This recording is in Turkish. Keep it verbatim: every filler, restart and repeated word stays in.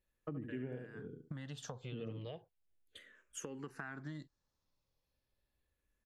Tabii ki ve Ee, Merih çok iyi e, durumda. Solda Ferdi